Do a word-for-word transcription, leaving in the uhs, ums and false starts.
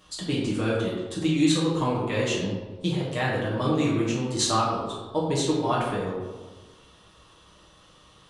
to be devoted to the use of the congregation he had gathered among the original disciples of Mister Whitefield.